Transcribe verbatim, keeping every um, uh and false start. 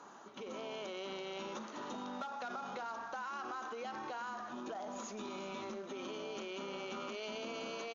Bocca bocca, ta matjaka, bless me.